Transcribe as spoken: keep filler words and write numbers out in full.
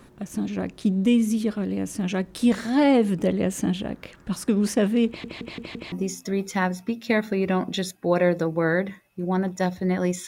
à Saint-Jacques, qui désirent aller à Saint-Jacques, qui rêvent d'aller à Saint-Jacques. Parce que vous savez... These three tabs, be careful you don't just border the word. You want to definitely